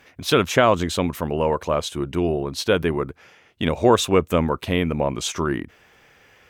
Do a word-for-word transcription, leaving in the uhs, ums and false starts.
instead of challenging someone from a lower class to a duel, instead they would, you know, horsewhip them or cane them on the street.